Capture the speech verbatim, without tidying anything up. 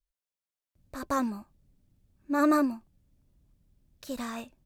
パパもママも嫌い。